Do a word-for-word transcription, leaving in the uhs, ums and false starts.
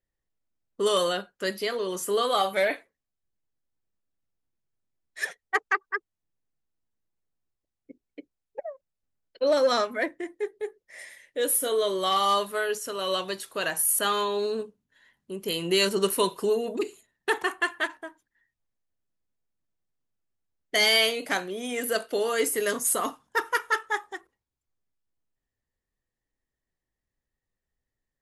Lula, todinha Lula, sou Lula lover. Lula lover. Eu sou Lula lover, sou Lula lover de coração, entendeu? Tudo fã-clube. Tem camisa, foice, lençol.